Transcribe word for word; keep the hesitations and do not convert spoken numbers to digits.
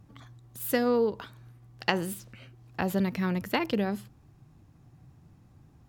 So as as an account executive,